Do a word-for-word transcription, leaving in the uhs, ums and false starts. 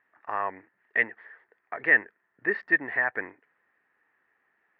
Um, and again, this didn't happen